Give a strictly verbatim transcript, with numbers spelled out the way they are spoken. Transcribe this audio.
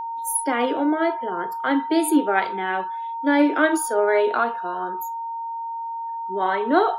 Stay on my plant. I'm busy right now. No, I'm sorry, I can't. Why not?